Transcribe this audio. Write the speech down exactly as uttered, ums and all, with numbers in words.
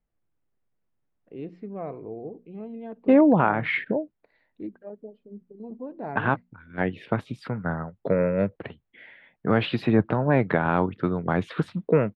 esse valor em uma miniatura Eu cara. acho. Então, eu tô achando que eu não vou dar, né? Rapaz, faça isso não. Compre. Eu acho que seria tão legal e tudo mais. Se você encon-